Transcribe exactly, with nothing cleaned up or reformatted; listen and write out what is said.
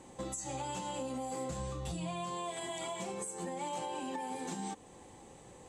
Can't explain it.